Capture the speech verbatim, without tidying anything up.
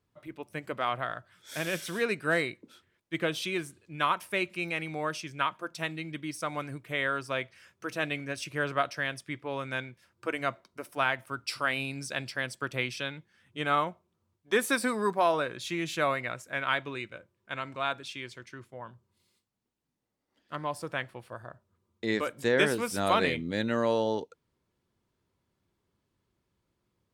people think about her. And it's really great because she is not faking anymore. She's not pretending to be someone who cares, like pretending that she cares about trans people and then putting up the flag for trains and transportation, you know? This is who RuPaul is. She is showing us, and I believe it. And I'm glad that she is her true form. I'm also thankful for her. If but there is not funny. a mineral